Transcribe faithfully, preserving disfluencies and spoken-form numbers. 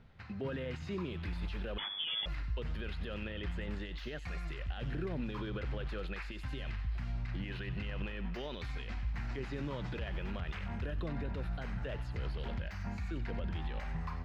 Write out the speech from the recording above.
Более семи тысяч игровых... Подтвержденная лицензия честности, огромный выбор платежных систем, ежедневные бонусы. Казино Dragon Money. Дракон готов отдать свое золото. Ссылка под видео.